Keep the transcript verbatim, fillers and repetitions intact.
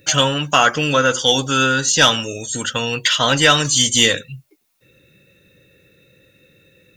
称把中国的投资项目俗称长江基建。